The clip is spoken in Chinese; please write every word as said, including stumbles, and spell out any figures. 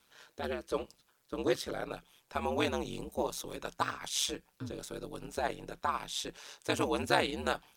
但是总总归起来呢，他们未能赢过所谓的大势，这个所谓的文在寅的大势。再说文在寅呢，